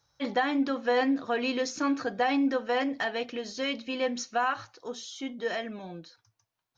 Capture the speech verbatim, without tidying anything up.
d'Eindhoven relie le centre d'Eindhoven avec le Zuid-Willemsvaart au sud de Helmond.